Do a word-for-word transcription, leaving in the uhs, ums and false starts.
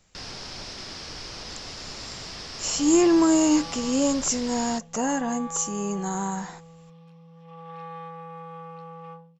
фильмы квентина тарантино